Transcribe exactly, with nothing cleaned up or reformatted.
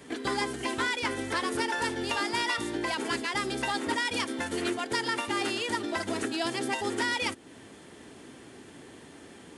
Las primarias para ser festivalera y aplacar a mis contrarias, sin importar las caídas por cuestiones secundarias.